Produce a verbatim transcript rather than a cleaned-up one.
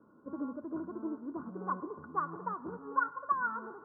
Kita gini, kita gini, kita gini, udah, kita gini, kita gini, kita gini, kita gini,